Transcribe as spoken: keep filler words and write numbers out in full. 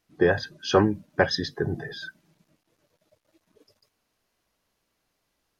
Las brácteas son persistentes.